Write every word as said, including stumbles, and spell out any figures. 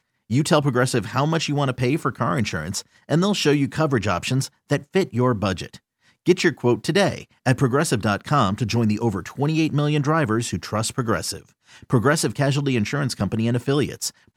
You tell Progressive how much you want to pay for car insurance, and they'll show you coverage options that fit your budget. Get your quote today at Progressive dot com to join the over twenty-eight million drivers who trust Progressive. Progressive Casualty Insurance Company and Affiliates.